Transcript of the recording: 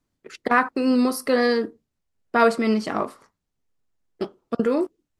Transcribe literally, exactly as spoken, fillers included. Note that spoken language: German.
starken Muskel baue ich mir nicht auf. Und du?